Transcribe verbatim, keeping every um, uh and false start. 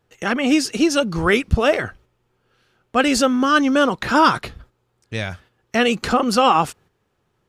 I mean, he's he's a great player, but he's a monumental cock. Yeah. And he comes off